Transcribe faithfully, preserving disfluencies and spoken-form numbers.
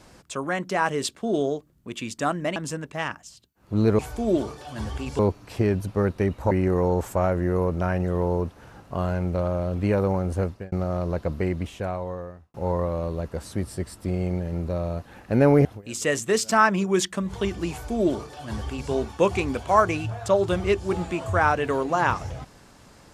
to rent out his pool, which he's done many times in the past. Little fooled when the people... kids' birthday party, three-year-old, five-year-old, nine-year-old, and uh, the other ones have been uh, like a baby shower or uh, like a sweet sixteen, and uh, and then we... He says this time he was completely fooled when the people booking the party told him it wouldn't be crowded or loud.